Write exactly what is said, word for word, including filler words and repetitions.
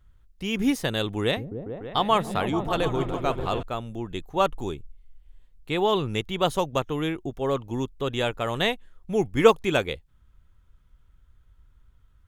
TV চেনেলবোৰে আমাৰ চাৰিওফালে হৈ থকা ভাল কামবোৰ দেখুওৱাতকৈ কেৱল নেতিবাচক বাতৰিৰ ওপৰত গুৰুত্ব দিয়াৰ কাৰণে মোৰ বিৰক্তি লাগে।